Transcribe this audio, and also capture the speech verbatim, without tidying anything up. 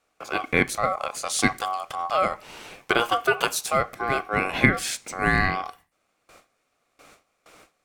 It's uh, it's a something you can do. But I think that let's talk about history.